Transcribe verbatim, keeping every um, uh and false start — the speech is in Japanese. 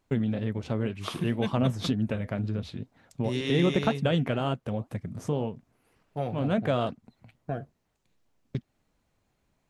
みんな英語喋れるし、英語話すしみたいな感じだし、もう英語って価値ないんかなって思ったけど、そう、まあなんか、はい。